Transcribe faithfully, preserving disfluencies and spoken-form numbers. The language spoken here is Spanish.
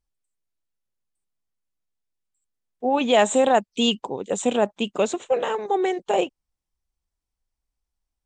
Uy, ya hace ratico, ya hace ratico. Eso fue una- un momento ahí.